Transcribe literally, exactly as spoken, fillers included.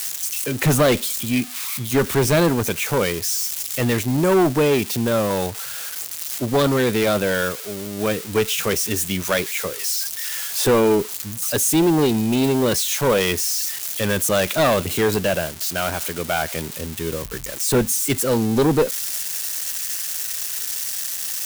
because like you you're presented with a choice, and there's no way to know one way or the other what which choice is the right choice. So a seemingly meaningless choice, and it's like, oh, here's a dead end. Now I have to go back and, and do it over again. So it's it's a little bit